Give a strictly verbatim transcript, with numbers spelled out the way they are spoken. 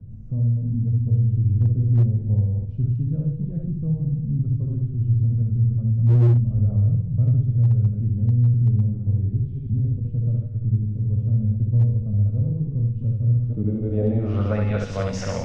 Są inwestorzy, którzy dopytują o wszystkie działki, jak i są inwestorzy, którzy są zainteresowani małym areałem. Bardzo ciekawe firmy, tyle mogę powiedzieć. Nie jest to przetarg, który jest ogłaszany typowo standardowo, tylko przetarg, w którym wiemy już, że zainteresowani są